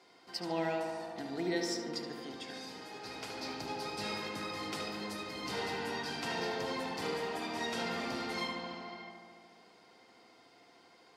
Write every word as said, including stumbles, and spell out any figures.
tomorrow and lead us into the future.